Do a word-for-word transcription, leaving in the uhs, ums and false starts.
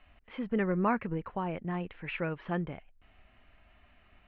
This has been a remarkably quiet night for Shrove Sunday.